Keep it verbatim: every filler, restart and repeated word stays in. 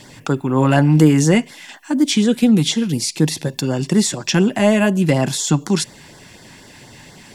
Poi quello olandese ha deciso che invece il rischio rispetto ad altri social era diverso, pur